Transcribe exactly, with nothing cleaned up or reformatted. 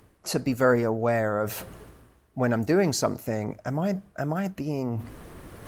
To be very aware of when I'm doing something, am I am I being